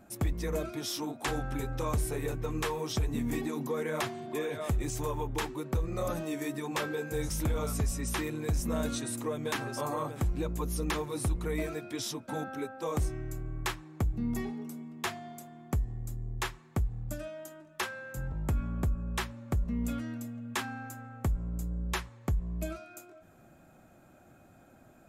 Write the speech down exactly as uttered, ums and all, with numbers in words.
С Питера пишу куплетосы, я давно уже не видел горя, yeah. И слава богу, давно не видел маминых слез. Если сильный, значит скромен, ага. Для пацанов из Украины пишу куплетос.